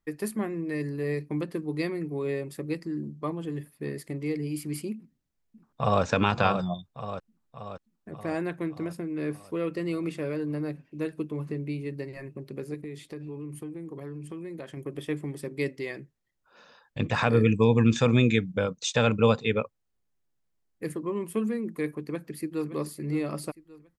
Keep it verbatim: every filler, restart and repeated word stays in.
تسمع عن الكومباتيف بروجرامينج ومسابقات البرمجة اللي في اسكندرية اللي هي سي بي سي. اه سمعت عنها. اه اه اه اه فأنا كنت اه مثلا في أولى وتاني يومي شغال إن أنا ده اللي كنت مهتم بيه جدا، يعني كنت بذاكر شتات بروبلم سولفينج وبحل سولفينج عشان كنت بشارك في المسابقات دي يعني. انت حابب آه، البروبلم سولفنج، بتشتغل بلغة ايه بقى؟ في البروبلم سولفينج كنت بكتب سي بلس بلس إن هي أصعب